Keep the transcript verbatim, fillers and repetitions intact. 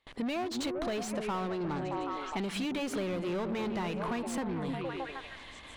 The marriage took place the following month, and a few days later the old man died quite suddenly.